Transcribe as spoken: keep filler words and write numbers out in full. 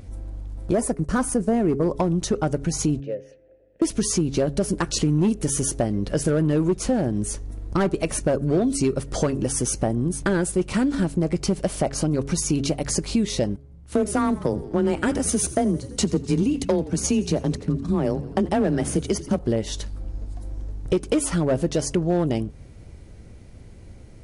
Yes, I can pass a variable on to other procedures. This procedure doesn't actually need to suspend, as there are no returns. I B Expert warns you of pointless suspends, as they can have negative effects on your procedure execution. For example, when I add a suspend to the delete all procedure and compile, an error message is published. It is, however, just a warning.